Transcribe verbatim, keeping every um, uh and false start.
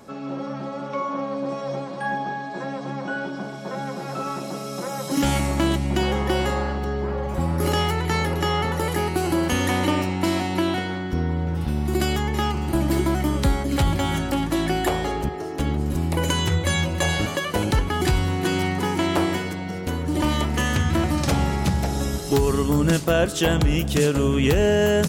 قربون پرچمی که روی